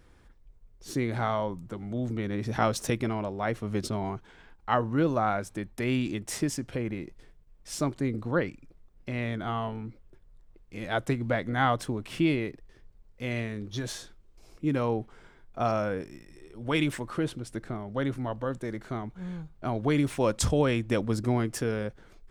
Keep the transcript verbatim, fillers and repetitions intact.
seeing how the movement is, how it's taken on a life of its own, I realized that they anticipated something great. And um, I think back now to a kid and just, you know, uh, waiting for Christmas to come, waiting for my birthday to come, mm. uh, waiting for a toy that was going to